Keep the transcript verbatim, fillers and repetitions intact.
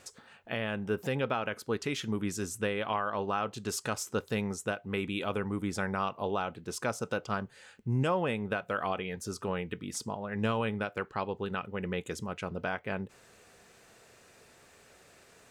And the thing about exploitation movies is they are allowed to discuss the things that maybe other movies are not allowed to discuss at that time, knowing that their audience is going to be smaller, knowing that they're probably not going to make as much on the back end.